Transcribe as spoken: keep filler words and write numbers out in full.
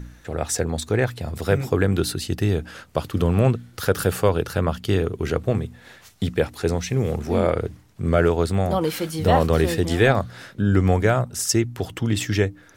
sur le harcèlement scolaire, qui est un vrai mmh. problème de société partout dans le monde, très très fort et très marqué au Japon, mais hyper présent chez nous. On le voit mmh. malheureusement dans les faits divers. Dans, dans les faits divers. Le manga, c'est pour tous les sujets.